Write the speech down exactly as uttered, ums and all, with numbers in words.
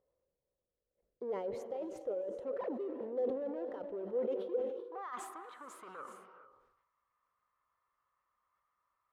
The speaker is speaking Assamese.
লাইফষ্টাইল ষ্টৰত থকা বিভিন্ন ধৰণৰ কাপোৰবোৰ দেখি মই আচৰিত হৈছিলোঁ।